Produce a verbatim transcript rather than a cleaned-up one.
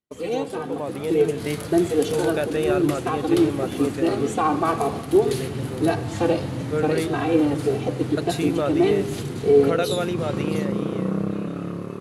मादियाँ नहीं मिलती, वो कहते हैं यार मादियाँ चाहिए मादियाँ चाहिए। الساعة أربعة دول لا فرق فرق اسماعيل في حتة अच्छी मादी है, खड़क वाली मादी है।